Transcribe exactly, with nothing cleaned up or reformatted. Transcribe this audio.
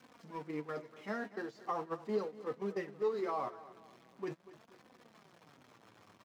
movie where the characters are revealed for who they really are, with